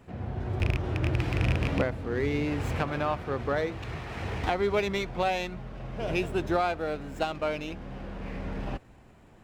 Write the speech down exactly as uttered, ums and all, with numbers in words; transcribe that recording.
Referee's coming off for a break. Everybody meet Plane. He's the driver of the Zamboni.